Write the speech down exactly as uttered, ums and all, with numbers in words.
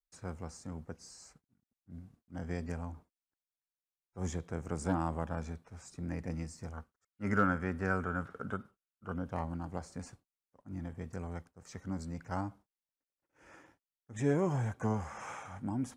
se vlastně vůbec nevědělo. To, že to je vrozená vada, že to s tím nejde nic dělat. Nikdo nevěděl, do, ne, do, do nedávna vlastně se to ani nevědělo, jak to všechno vzniká. Takže jo, jako mám